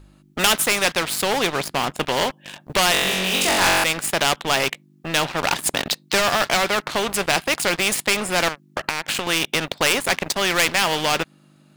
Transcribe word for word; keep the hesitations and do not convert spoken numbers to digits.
I'm not saying that they're solely responsible, but you need to have things set up like no harassment. There are, are there codes of ethics? Are these things that are actually in place? I can tell you right now, a lot of